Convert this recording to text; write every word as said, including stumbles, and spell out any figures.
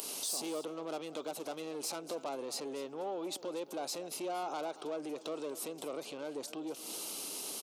Sí, otro nombramiento que hace también el Santo Padre es el de nuevo obispo de Plasencia al actual director del Centro Regional de Estudios